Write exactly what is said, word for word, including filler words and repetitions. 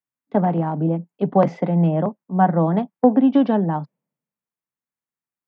È variabile e può essere nero, marrone o grigio-giallastro.